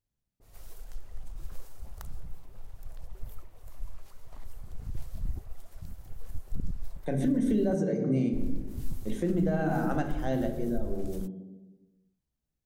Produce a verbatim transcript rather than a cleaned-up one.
كان فيلم الفيل الازرق اتنين. الفيلم ده عمل حالة كده و...